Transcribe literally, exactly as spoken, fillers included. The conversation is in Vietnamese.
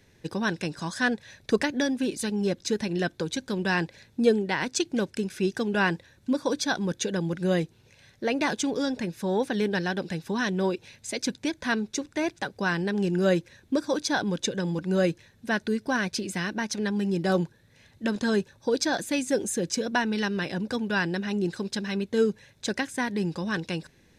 có hoàn cảnh khó khăn thuộc các đơn vị doanh nghiệp chưa thành lập tổ chức công đoàn nhưng đã trích nộp kinh phí công đoàn, mức hỗ trợ một triệu đồng một người. Lãnh đạo Trung ương, thành phố và Liên đoàn Lao động thành phố Hà Nội sẽ trực tiếp thăm chúc Tết tặng quà năm nghìn người, mức hỗ trợ một triệu đồng một người và túi quà trị giá ba trăm năm mươi nghìn đồng. Đồng thời, hỗ trợ xây dựng sửa chữa ba mươi lăm mái ấm công đoàn năm hai nghìn không trăm hai mươi tư cho các gia đình có hoàn cảnh